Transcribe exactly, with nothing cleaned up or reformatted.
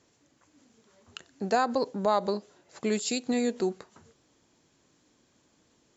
дабл бабл включить на ютуб